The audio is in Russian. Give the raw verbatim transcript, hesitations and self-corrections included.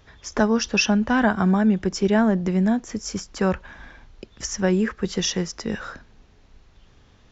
с того что шантара амами потеряла двенадцать сестер в своих путешествиях